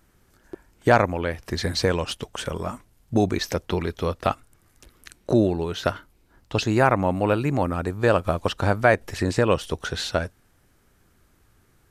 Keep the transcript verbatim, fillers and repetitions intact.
Jarmo Lehtisen selostuksella Bubista tuli tuota kuuluisa. Tosi Jarmo on mulle limonaadin velkaa, koska hän väitti siinä selostuksessa, että